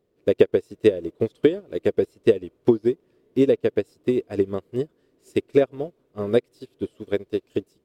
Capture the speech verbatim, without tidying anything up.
La capacité à les construire, la capacité à les poser et la capacité à les maintenir, c'est clairement un actif de souveraineté critique